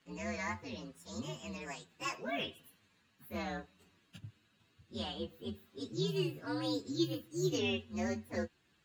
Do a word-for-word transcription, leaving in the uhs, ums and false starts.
another author and chain it, and they're like, that works. So, yeah, it's, it's, it uses only, it uses either node token